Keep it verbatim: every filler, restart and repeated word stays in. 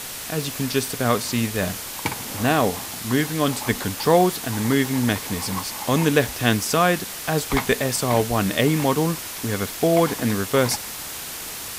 as you can just about see there. Now, moving on to the controls and the moving mechanisms. On the left hand side, as with the S R one A model, we have a forward and reverse